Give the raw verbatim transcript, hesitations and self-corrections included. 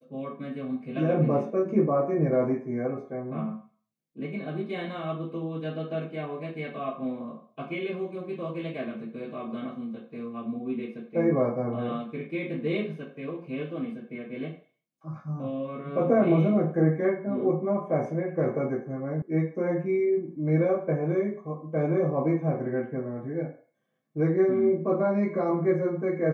Sport में जब हम खेला यार करते थे। बचपन की बात ही निराली थी यार उस टाइम में। हाँ, लेकिन अभी क्या है ना, अब तो ज़्यादातर क्या हो गया कि या तो आप अ, अकेले हो, क्योंकि तो अकेले क्या कर सकते हो, या तो आप गाना सुन सकते हो, आप मूवी देख सकते हो, सही बात है भाई। अ, क्रिकेट देख सकते हो, खेल तो नहीं सकते अकेले। हाँ। और पता है मुझे भाई। ना क्रिकेट हम्म। उतना फैसिनेट करता है दिखने में। एक तो है कि मेरा पहले पहले हॉबी था क्रिकेट खेलना, ठीक है। लेकिन हम्म। पता नहीं काम के चलते कैसे